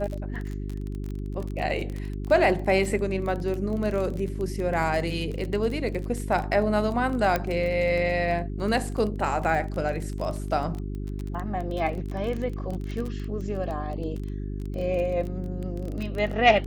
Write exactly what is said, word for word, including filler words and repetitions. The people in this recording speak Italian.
Ok. Qual è il paese con il maggior numero di fusi orari? E devo dire che questa è una domanda che non è scontata, ecco la risposta. Mamma mia, il paese con più fusi orari. Ehm, mi verrebbe